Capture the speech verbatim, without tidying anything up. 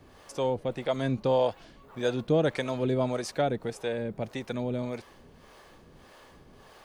Questo faticamento di adduttore che non volevamo rischiare, queste partite non volevamo rischiare.